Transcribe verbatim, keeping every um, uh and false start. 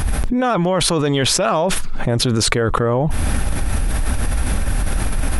"Not more so than yourself," answered the Scarecrow.